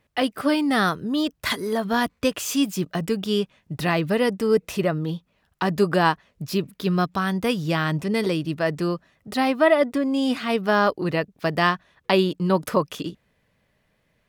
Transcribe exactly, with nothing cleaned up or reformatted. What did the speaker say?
ꯑꯩꯈꯣꯏꯅ ꯃꯤ ꯊꯜꯂꯕ taxi jeep ꯑꯗꯨꯒꯤ ꯗ꯭ꯔꯥꯏꯕꯔ ꯑꯗꯨ ꯊꯤꯔꯝꯃꯤ ꯑꯗꯨꯒ ꯖꯤꯞꯀꯤ ꯃꯄꯥꯟꯗ ꯌꯥꯟꯗꯨꯅ ꯂꯩꯔꯤꯕ ꯑꯗꯨ ꯗ꯭ꯔꯥꯏꯕꯔ ꯑꯗꯨꯅꯤ ꯍꯥꯏꯕ ꯎꯔꯛꯄꯗ ꯑꯩ ꯅꯣꯛꯊꯣꯛꯈꯤ ꯫